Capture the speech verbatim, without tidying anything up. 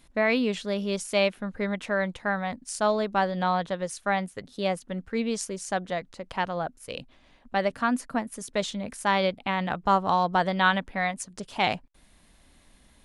Very usually he is saved from premature interment solely by the knowledge of his friends that he has been previously subject to catalepsy, by the consequent suspicion excited, and, above all, by the non-appearance of decay.